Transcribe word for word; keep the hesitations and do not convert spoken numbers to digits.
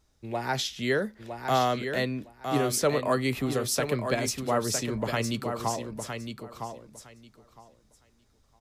last year. Last um, year. And, um, you know, some would argue he was our second best wide receiver behind Nico Collins. Behind Nico Collins.